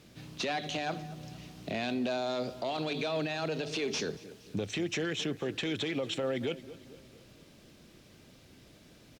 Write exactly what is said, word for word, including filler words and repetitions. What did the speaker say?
Jack Kemp, and uh, on we go now to the future. The future, Super Tuesday, looks very good.